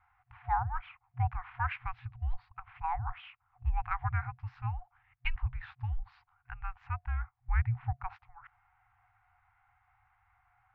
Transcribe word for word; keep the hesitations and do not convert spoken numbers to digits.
Farmers bought their first vegetables and flowers, or whatever they had to sell, into these stalls and then sat there waiting for customers.